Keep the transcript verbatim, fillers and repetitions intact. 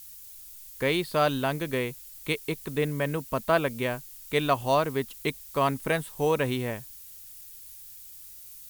ਕਈ ਸਾਲ ਲੰਘ ਗਏ ਕਿ ਇਕ ਦਿਨ ਮੈਨੂੰ ਪਤਾ ਲੱਗਿਆ ਕਿ ਲਾਹੌਰ ਵਿਚ ਇਕ ਕਾਨਫਰੰਸ ਹੋ ਰਹੀ ਹੈ.